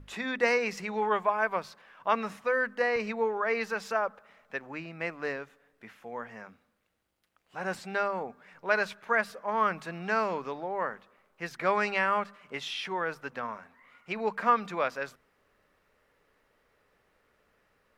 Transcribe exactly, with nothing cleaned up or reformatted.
Two days he will revive us. On the third day he will raise us up, that we may live before him. Let us know, let us press on to know the Lord. His going out is sure as the dawn. He will come to us as